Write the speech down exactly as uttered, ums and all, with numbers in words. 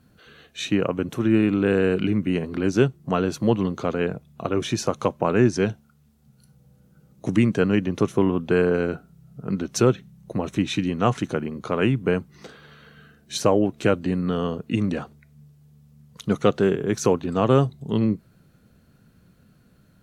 Și aventurile limbii engleze, mai ales modul în care a reușit să acapareze cuvinte noi din tot felul de, de țări, cum ar fi și din Africa, din Caraibe sau chiar din uh, India. E o carte extraordinară. În